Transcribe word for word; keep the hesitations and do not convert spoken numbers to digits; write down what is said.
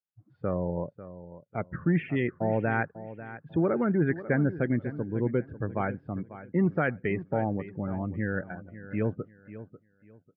So, so I appreciate all that. All that. So what I want to do is extend the segment just a little bit to provide some inside baseball on what's going on here at Deals.